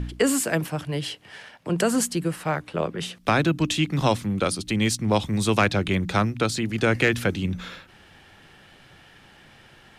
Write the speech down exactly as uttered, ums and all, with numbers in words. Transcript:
Ist es einfach nicht. Und das ist die Gefahr, glaube ich. Beide Boutiquen hoffen, dass es die nächsten Wochen so weitergehen kann, dass sie wieder Geld verdienen.